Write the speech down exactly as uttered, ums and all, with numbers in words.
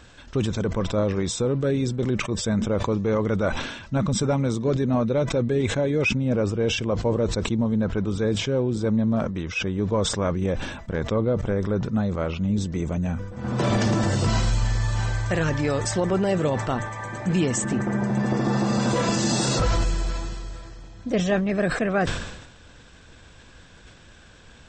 Čućete reportažu iz Srba i izbjegličkog centra kod Beograda. Nakon sedamnaest godina od rata B i H još nije razrešila povratak imovine preduzeća u zemljama bivše Jugoslavije. Pre toga pregled najvažnijih zbivanja. Radio Slobodna Evropa. Vijesti. Državni vrh Hrvatske